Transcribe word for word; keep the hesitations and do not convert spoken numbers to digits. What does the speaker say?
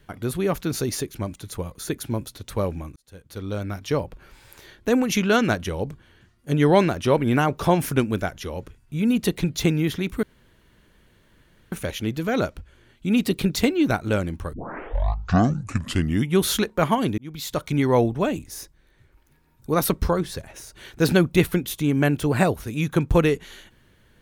As we often say, six months to twelve, six months to twelve months to, to learn that job. Then once you learn that job and you're on that job and you're now confident with that job, you need to continuously pro- professionally develop. You need to continue that learning process. Don't continue, you'll slip behind and you'll be stuck in your old ways. Well, that's a process. There's no difference to your mental health. You can put it